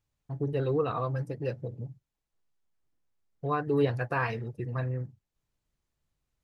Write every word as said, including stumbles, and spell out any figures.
คุณจะรู้เหรอว่ามันจะเกิดผลเพราะว่าดูอย่างกระต่ายถึงมัน